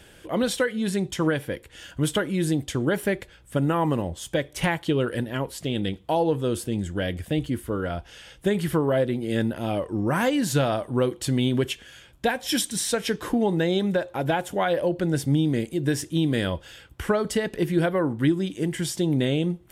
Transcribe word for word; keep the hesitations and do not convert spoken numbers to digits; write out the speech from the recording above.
I'm going to start using terrific. I'm going to start using terrific, phenomenal, spectacular, and outstanding. All of those things, Reg. Thank you for uh, thank you for writing in. Uh, Riza wrote to me, which that's just a, such a cool name that uh, that's why I opened this meme, this email. Pro tip: if you have a really interesting name,